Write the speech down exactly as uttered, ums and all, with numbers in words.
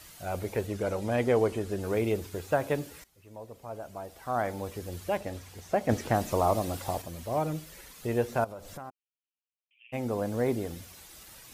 uh, because you've got omega, which is in radians per second. If you multiply that by time, which is in seconds, the seconds cancel out on the top and the bottom. So you just have a sine angle in radians.